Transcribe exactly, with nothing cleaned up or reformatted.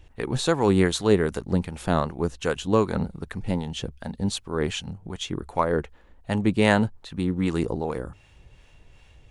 It was several years later that Lincoln found with Judge Logan the companionship and inspiration which he required, and began to be really a lawyer.